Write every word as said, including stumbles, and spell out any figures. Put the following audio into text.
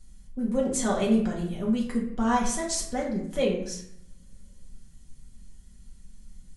We wouldn't tell anybody, and we could buy such splendid things.